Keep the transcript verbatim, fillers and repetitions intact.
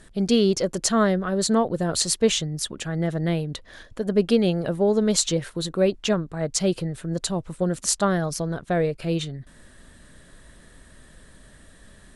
Indeed, at the time I was not without suspicions, which I never named, that the beginning of all the mischief was a great jump I had taken from the top of one of the stiles on that very occasion.